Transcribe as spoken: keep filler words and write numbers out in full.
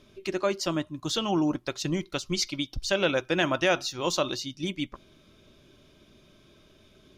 Riikide kaitseametniku sõnul uuritakse nüüd, kas miski viitab sellele, et Venemaa teadis või osalesid Liibi